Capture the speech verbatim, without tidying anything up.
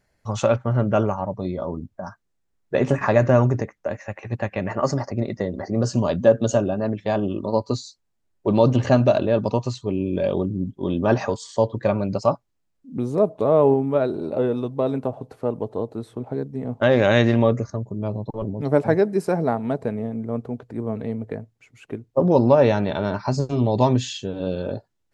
خصائص مثلا ده العربيه او البتاع. بقيه الحاجات ده ممكن تك- تكلفتها كام؟ احنا اصلا محتاجين ايه تاني؟ محتاجين بس المعدات مثلا اللي هنعمل فيها البطاطس، والمواد الخام بقى اللي هي البطاطس وال... وال... والملح والصوصات والكلام من ده، صح؟ بالظبط اه، وبقى ال- الاطباق اللي انت هتحط فيها البطاطس والحاجات دي اه. ايوه، هي دي المواد الخام كلها تعتبر المواد الخام. فالحاجات دي سهلة عامة يعني، لو انت ممكن تجيبها من اي مكان مش مشكلة. طب والله يعني انا حاسس ان الموضوع مش